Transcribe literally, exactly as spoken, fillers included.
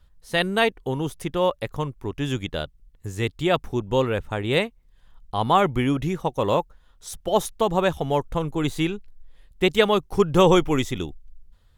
চেন্নাইত অনুষ্ঠিত এখন প্ৰতিযোগিতাত যেতিয়া ফুটবল ৰেফাৰীয়ে আমাৰ বিৰোধীসকলক স্পষ্টভাৱে সমৰ্থন কৰিছিল তেতিয়া মই ক্ষুব্ধ হৈ পৰিছিলোঁ।